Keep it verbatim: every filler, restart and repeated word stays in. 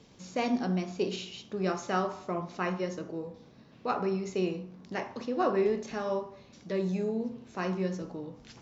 send a message to yourself from five years ago, what will you say? Like okay what will you tell the you five years ago?